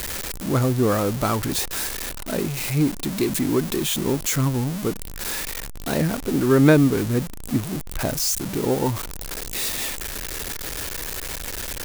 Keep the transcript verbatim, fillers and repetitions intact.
while you are about it, I hate to give you additional trouble, but I happen to remember that you will pass the door.